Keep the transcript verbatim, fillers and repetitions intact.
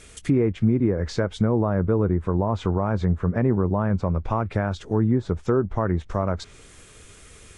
P H Media accepts no liability for loss arising from any reliance on the podcast or use of third parties' products.